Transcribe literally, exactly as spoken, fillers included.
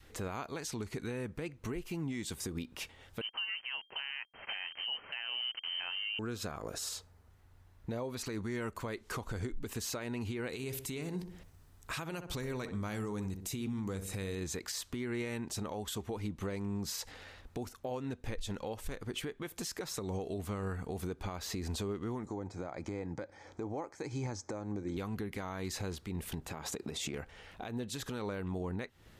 To that, let's look at the big breaking news of the week. Rosales. Now, obviously, we are quite cock-a-hoop with the signing here at A F T N. Having a player like Mauro in the team with his experience and also what he brings both on the pitch and off it, which we've discussed a lot over, over the past season, so we won't go into that again, but the work that he has done with the younger guys has been fantastic this year, and they're just going to learn more. Nick,